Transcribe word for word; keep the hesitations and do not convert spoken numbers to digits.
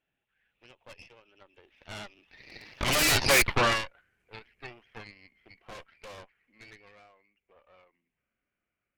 We're not quite sure on the numbers. Um, I know it's very quiet. There's still some, some park staff milling around, but um,